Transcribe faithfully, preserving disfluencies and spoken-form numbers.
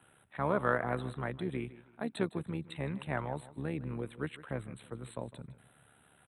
However, as was my duty, I took with me ten camels laden with rich presents for the Sultan.